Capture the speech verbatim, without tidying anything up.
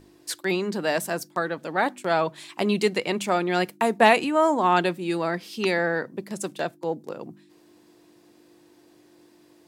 screened this as part of the retro and you did the intro and you're like, I bet you a lot of you are here because of Jeff Goldblum.